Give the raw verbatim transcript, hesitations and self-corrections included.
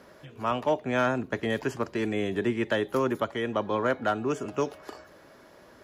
mangkoknya packingnya itu seperti ini. Jadi kita itu dipakein bubble wrap dan dus untuk